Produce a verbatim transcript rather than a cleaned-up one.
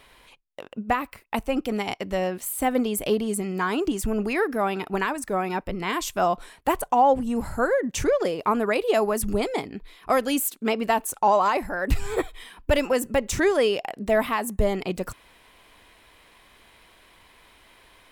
back, I think in the the seventies, eighties, and nineties, when we were growing up, when I was growing up in Nashville, that's all you heard truly on the radio was women, or at least maybe that's all I heard. but it was, but truly, there has been a decline.